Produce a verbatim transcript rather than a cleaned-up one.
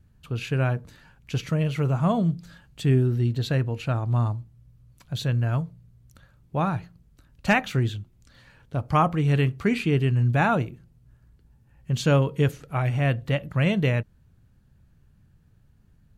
was, should I just transfer the home to the disabled child mom? I said, no. Why? Tax reason. The property had appreciated in value. And so if I had da- granddad